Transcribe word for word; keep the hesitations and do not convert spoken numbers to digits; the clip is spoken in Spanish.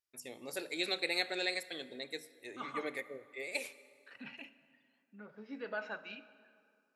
No sé, ellos no querían aprender en español, tenían que... Yo, yo me quedé como, ¿qué? No sé si te pasa a ti,